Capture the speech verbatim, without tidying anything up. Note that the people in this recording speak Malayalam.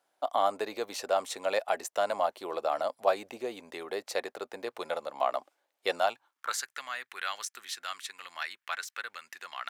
ആന്തരിക വിശദാംശങ്ങളെ അടിസ്ഥാനമാക്കിയുള്ളതാണ് വൈദിക ഇന്ത്യയുടെ ചരിത്രത്തിന്റെ പുനർനിർമ്മാണം. എന്നാൽ പ്രസക്തമായ പുരാവസ്തു വിശദാംശങ്ങളുമായി പരസ്പര ബന്ധിതമാണ്.